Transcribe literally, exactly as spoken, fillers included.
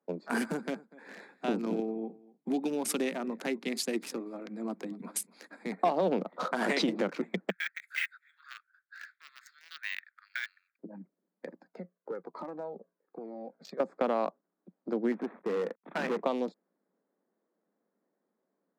あの僕もそれあの体験したエピソードがあるんでまた言います。あ、そうなんだ。はい、気になる。結構やっぱ体をこのしがつから独立して旅館の